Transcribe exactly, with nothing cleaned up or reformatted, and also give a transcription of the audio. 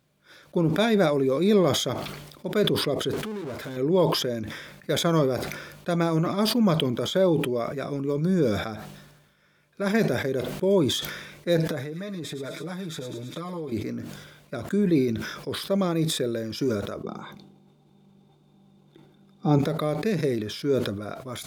Kun päivä oli jo illassa, opetuslapset tulivat hänen luokseen ja sanoivat, tämä on asumatonta seutua ja on jo myöhä. Lähetä heidät pois, että he menisivät lähiseudun taloihin ja kyliin ostamaan itselleen syötävää. Antakaa te heille syötävää, vastasi